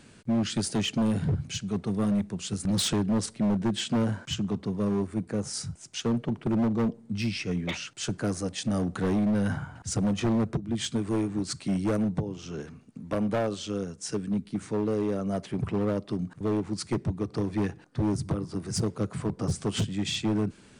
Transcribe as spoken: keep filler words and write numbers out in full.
My już jesteśmy przygotowani poprzez nasze jednostki medyczne. Przygotowały wykaz sprzętu, który mogą dzisiaj już przekazać na Ukrainę. Samodzielny Publiczny Wojewódzki Jan Boży, bandaże, cewniki foleja, natrium chloratum, wojewódzkie pogotowie. Tu jest bardzo wysoka kwota, sto trzydzieści jeden.